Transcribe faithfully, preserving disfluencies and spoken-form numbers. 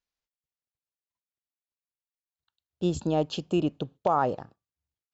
песня а четыре тупая